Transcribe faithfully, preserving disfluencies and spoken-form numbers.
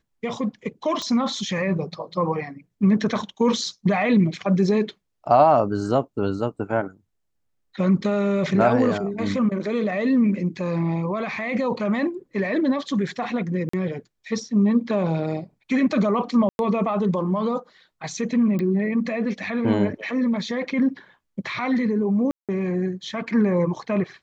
ياخد الكورس نفسه شهاده تعتبر، يعني ان انت تاخد كورس ده علم في حد ذاته. اه بالظبط بالظبط فعلا. فانت في لا الاول وفي هي مم. الاخر من غير العلم انت ولا حاجه. وكمان العلم نفسه بيفتح لك دماغك، تحس ان انت اكيد انت جربت الموضوع ده بعد البرمجه. حسيت ان ال- انت قادر تحل مم. تحل مشاكل، وتحلل الامور بشكل مختلف.